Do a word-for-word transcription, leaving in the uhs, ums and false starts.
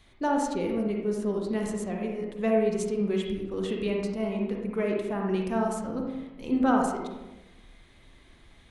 Last year, when it was thought necessary that very distinguished people should be entertained at the great family castle in Barset,